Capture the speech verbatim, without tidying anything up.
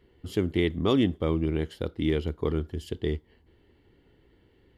seventy-eight million pounds in the next thirty years, according to City.